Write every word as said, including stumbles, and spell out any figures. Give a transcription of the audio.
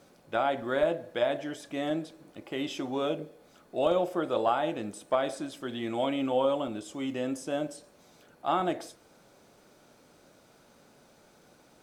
dyed red, badger skins, acacia wood, oil for the light, and spices for the anointing oil and the sweet incense, onyx